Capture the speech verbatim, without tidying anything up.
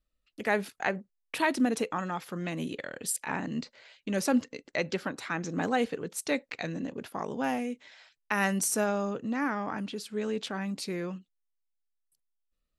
like I've I've tried to meditate on and off for many years, and you know, some at different times in my life it would stick and then it would fall away. And so now I'm just really trying to